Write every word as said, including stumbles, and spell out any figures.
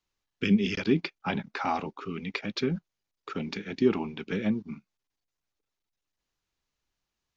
Wenn Erik einen Karo König hätte, könnte er die Runde beenden.